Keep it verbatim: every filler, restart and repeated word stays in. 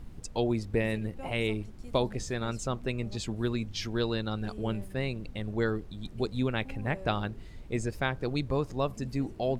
It's always been, hey, focus in on something and just really drill in on that one thing. And where y- what you and I connect on is the fact that we both love to do all